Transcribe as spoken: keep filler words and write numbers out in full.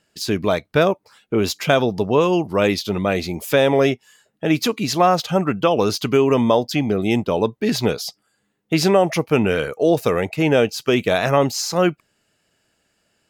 Sue Black-Pelt, who has travelled the world, raised an amazing family, and he took his last one hundred dollars to build a multi-million dollar business. He's an entrepreneur, author and keynote speaker, and I'm so